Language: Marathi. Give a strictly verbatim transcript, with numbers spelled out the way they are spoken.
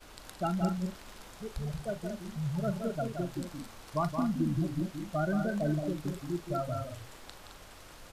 चांदणे हे भारताच्या महाराष्ट्र राज्यातील वाशिम जिल्ह्यातील कारंजा तालुक्यातील एक गाव आहे.